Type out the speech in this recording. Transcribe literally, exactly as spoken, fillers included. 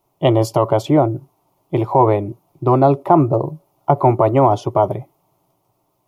En esta ocasión, el joven Donald Campbell acompañó a su padre.